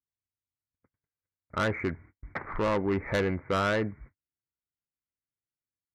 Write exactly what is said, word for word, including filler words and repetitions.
I should probably head inside.